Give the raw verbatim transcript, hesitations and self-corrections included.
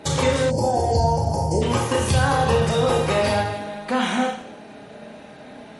इंतजार हो गया कहाँ